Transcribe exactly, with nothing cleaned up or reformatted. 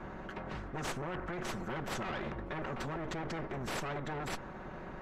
The SmartBricks website and authoritative insiders